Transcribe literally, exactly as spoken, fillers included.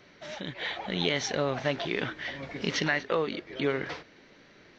Yes, oh, thank you. It's a nice, oh, you're,